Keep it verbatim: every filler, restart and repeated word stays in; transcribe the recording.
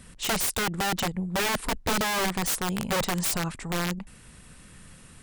She stood rigid, one foot below nervously into the soft rug.